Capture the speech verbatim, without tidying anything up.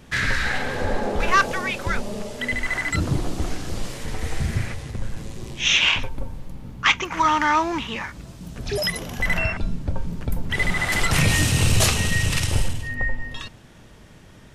We have to regroup. Shit. I think we're on our own here.